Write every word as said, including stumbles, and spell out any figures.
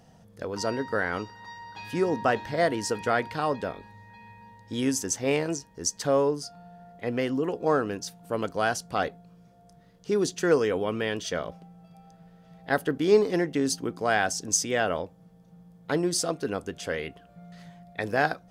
that was underground, fueled by patties of dried cow dung. He used his hands, his toes, and made little ornaments from a glass pipe. He was truly a one-man show. After being introduced with glass in Seattle, I knew something of the trade, and that